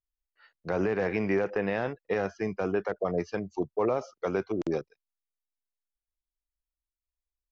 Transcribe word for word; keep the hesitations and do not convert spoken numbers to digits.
Galdera egin didatenean ea zein taldetakoa naizen futbolaz galdetu didate.